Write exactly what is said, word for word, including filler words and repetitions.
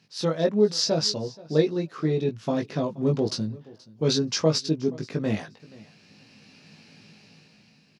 Sir Edward Cecil, lately created Viscount Wimbledon, was entrusted with the command.